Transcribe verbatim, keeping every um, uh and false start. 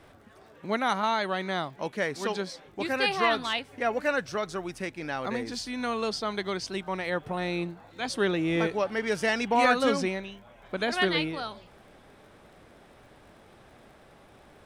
We're not high right now. Okay, We're so just what you kind stay of drugs? High in life. Yeah, what kind of drugs are we taking nowadays? I mean, just you know, a little something to go to sleep on the airplane. That's really it. Like what? Maybe a Xanny bar yeah, or two? Yeah, a little Xanny. But that's what really it.